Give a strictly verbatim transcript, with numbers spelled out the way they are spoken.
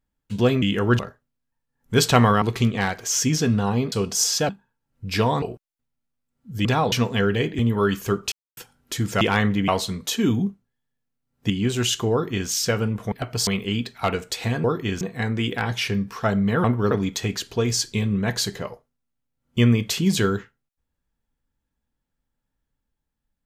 blame the original. This time around, looking at Season nine, Episode seven, Jon Snow. The original air date, January thirteenth, two thousand, the I M D B two thousand two. The user score is seven point eight out of ten, and the action primarily takes place in Mexico. In the teaser,